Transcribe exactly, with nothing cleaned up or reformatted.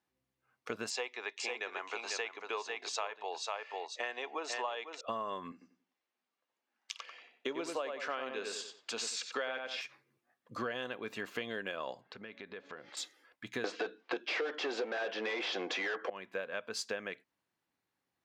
for the sake of the kingdom and for the sake of building disciples. And it was like, um, it was like trying to to scratch granite with your fingernail to make a difference. Because the, the church's imagination, to your point, that epistemic